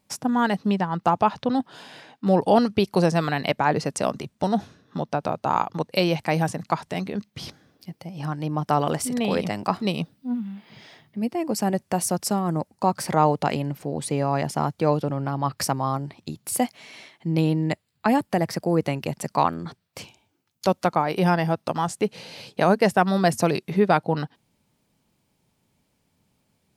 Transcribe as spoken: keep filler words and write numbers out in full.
tarkastamaan, että mitä on tapahtunut. Mulla on pikkusen semmoinen epäilys, että se on tippunut, mutta, tota, mutta ei ehkä ihan sen kaksikymmentä. Että ihan niin matalalle sitten niin, kuitenkaan. Niin. Mm-hmm. No miten kun sä nyt tässä oot saanut kaksi rautainfuusioa ja sä oot joutunut nämä maksamaan itse, niin ajatteleeko se kuitenkin, että se kannatti? Totta kai, ihan ehdottomasti. Ja oikeastaan mun mielestä se oli hyvä, kun